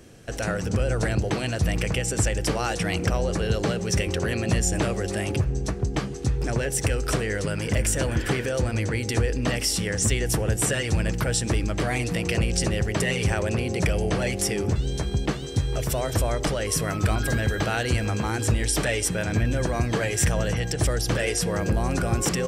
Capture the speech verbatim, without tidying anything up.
I heard the butter ramble when I think. I guess I say that's why I drank. Call it little love we skink to reminisce and overthink. Now let's go clear. Let me exhale and prevail. Let me redo it next year. See, that's what I'd say when I'd crush and beat my brain, thinking each and every day how I need to go away to a far, far place where I'm gone from everybody and my mind's near space. But I'm in the wrong race. Call it a hit to first base where I'm long gone still.